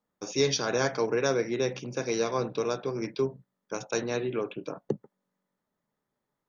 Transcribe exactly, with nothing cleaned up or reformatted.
Hazien sareak aurrera begira ekintza gehiago antolatuak ditu gaztainari lotuta.